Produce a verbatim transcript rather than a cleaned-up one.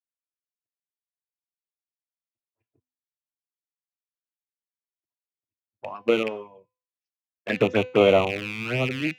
Oh, pero entonces tú eras un mejor dicho,